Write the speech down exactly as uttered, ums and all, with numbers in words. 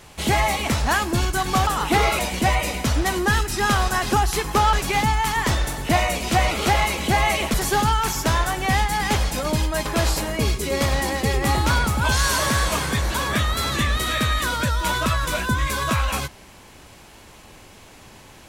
Hey 아무도 몰라 Hey hey 내 맘을 전하고 싶어 yeah Hey hey hey hey 서로 사랑해 정말 걸 수 있게